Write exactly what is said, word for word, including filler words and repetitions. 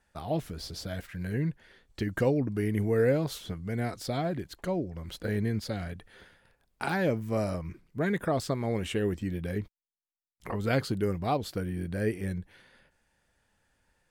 the office this afternoon. Too cold to be anywhere else. I've been outside. It's cold. I'm staying inside. I have um, ran across something I want to share with you today. I was actually doing a Bible study today, and